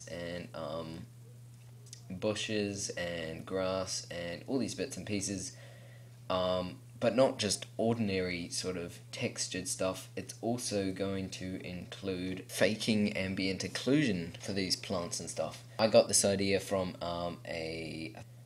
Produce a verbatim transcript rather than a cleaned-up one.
and um, bushes and grass and all these bits and pieces, um, but not just ordinary sort of textured stuff. It's also going to include faking ambient occlusion for these plants and stuff. I got this idea from um, a